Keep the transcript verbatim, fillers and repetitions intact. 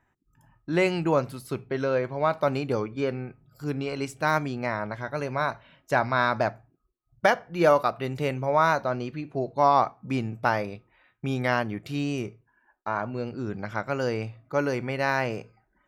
เร่งด่วนสุดๆไปเลยเพราะว่าตอนนี้เดี๋ยวเย็นคืนนี้อลิสตามีงานนะคะก็เลยว่าจะมาแบบแป๊บเดียวกับเทนเทนเพราะว่าตอนนี้พี่ภูก็บินไปมีงานอยู่ที่อ่าเมืองอื่นนะคะก็เลยก็เลยไม่ได้